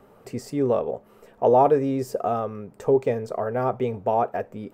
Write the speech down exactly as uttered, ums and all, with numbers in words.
T C level. A lot of these um, tokens are not being bought at the